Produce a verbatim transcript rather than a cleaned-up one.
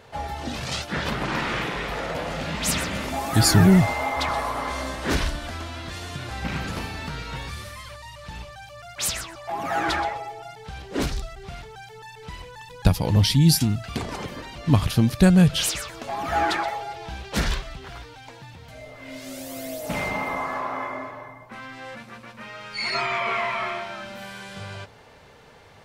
Wieso? Darf auch noch schießen. Macht fünf Damage.